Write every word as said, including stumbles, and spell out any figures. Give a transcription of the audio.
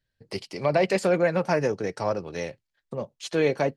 てきて、ま、大体それぐらいの体力で変わるので、その、一人で帰っ